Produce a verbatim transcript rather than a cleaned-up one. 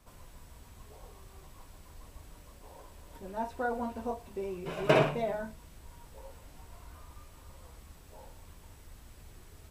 And that's where I want the hook to be, right there.